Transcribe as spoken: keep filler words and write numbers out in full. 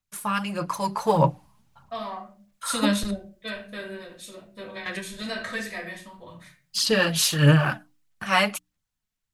发那个 Coco。嗯，是的，是的，对对对对，是的，对我感觉就是真的科技改变生活。确实还